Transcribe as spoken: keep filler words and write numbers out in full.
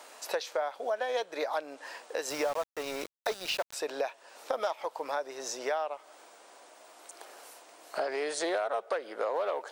مستشفى هو لا يدري عن زيارته أي شخص له، فما حكم هذه الزيارة؟ هذه الزيارة طيبة ولو